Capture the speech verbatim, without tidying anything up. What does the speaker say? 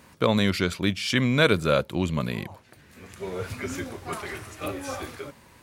pelnījušies līdz šim neredzētu uzmanību. Kas ir, ko tagad tas tāds ir?